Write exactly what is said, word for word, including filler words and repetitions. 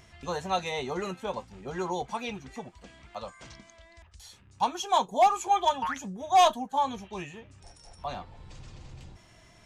이거 내 생각에 연료는 필요할 것 같아. 연료로 파괴임을 좀 키워볼게. 가자. 잠시만, 고하루 총알도 아니고 도대체 뭐가 돌파하는 조건이지? 아니야.